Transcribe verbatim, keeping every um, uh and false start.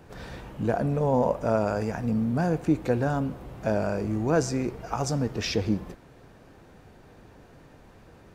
لأنه يعني ما في كلام يوازي عظمة الشهيد.